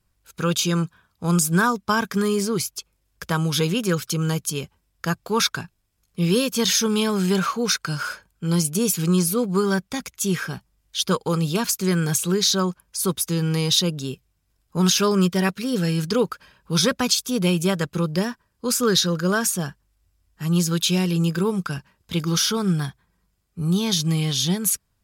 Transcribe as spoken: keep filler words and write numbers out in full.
Впрочем, он знал парк наизусть, к тому же видел в темноте, как кошка. Ветер шумел в верхушках, но здесь внизу было так тихо, что он явственно слышал собственные шаги. Он шел неторопливо и вдруг, уже почти дойдя до пруда, услышал голоса. Они звучали негромко, приглушенно, нежные, женские.